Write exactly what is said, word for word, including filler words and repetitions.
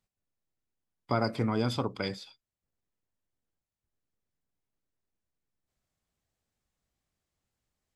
para que no haya sorpresa.